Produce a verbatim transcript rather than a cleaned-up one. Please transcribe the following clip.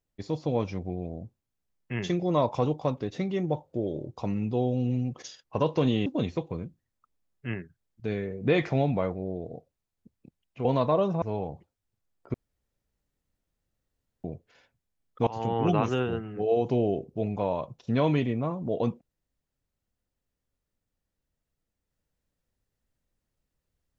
있었어가지고 응. 친구나 가족한테 챙김받고 감동 받았더니 한 번 있었거든. 응. 근데 내 경험 말고 저나 다른 사서 너한테 좀 어, 물어보고 싶어. 나는, 너도 뭔가 기념일이나 뭐 언-